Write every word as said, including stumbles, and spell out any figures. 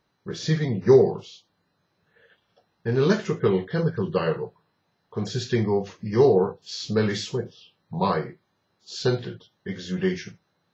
receiving yours. An electrical chemical dialogue consisting of your smelly sweat, my scented exudation.